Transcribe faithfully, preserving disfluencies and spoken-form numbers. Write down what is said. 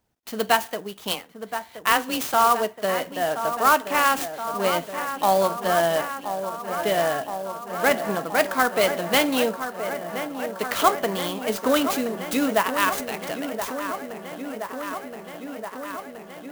to the best that we can. To the best that we As we can. saw with the, the, the broadcast, the, the, with the, all of the, all of the, the red, you know, the red carpet, the venue, the company is going to do that aspect of it.